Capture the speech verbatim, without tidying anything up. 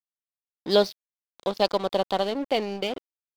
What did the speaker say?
los, o sea, como tratar de entender